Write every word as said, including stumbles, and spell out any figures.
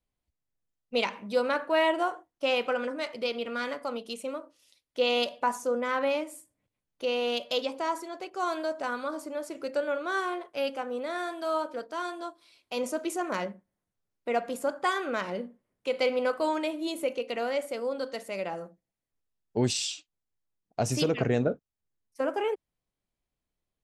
Mira, yo me acuerdo que por lo menos me- de mi hermana, comiquísimo, que pasó una vez que ella estaba haciendo taekwondo, estábamos haciendo un circuito normal, eh, caminando, flotando, en eso pisa mal, pero pisó tan mal que terminó con un esguince que creo de segundo o tercer grado. Uy, ¿así Sí, solo pero corriendo? solo corriendo.